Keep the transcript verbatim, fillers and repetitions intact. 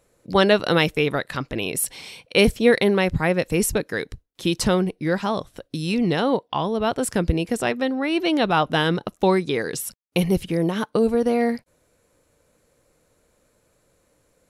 one of my favorite companies. If you're in my private Facebook group, Ketone Your Health, you know all about this company because I've been raving about them for years. And if you're not over there,